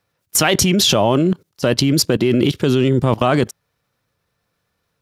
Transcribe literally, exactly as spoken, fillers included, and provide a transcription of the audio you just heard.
zwei Teams schauen. Zwei Teams, bei denen ich persönlich ein paar Fragezeichen